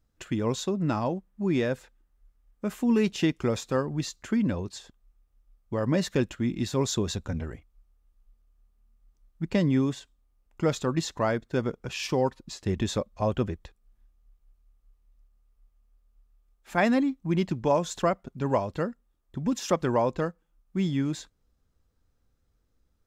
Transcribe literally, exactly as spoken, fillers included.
three also, now we have a full H A cluster with three nodes, where MySQL three is also a secondary. We can use cluster describe to have a, a short status out of it. Finally, we need to bootstrap the router. To bootstrap the router, we use